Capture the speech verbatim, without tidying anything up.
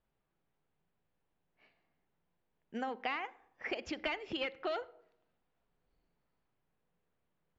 Ну-ка, хочу конфетку.